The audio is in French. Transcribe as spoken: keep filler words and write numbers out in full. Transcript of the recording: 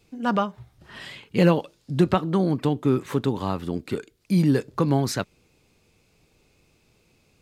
là-bas. Et alors, Depardon, en tant que photographe, donc, il commence à